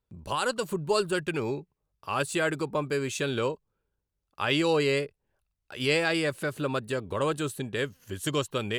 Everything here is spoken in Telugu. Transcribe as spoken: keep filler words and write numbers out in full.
భారత ఫుట్బాల్ జట్టును ఆసియాడ్కు పంపే విషయంలో ఐఓఏ, ఏఐఎఫ్ఎఫ్ల మధ్య గొడవ చూస్తుంటే విసుగొస్తోంది.